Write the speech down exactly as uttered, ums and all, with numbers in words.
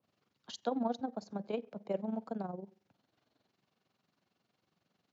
что можно посмотреть по первому каналу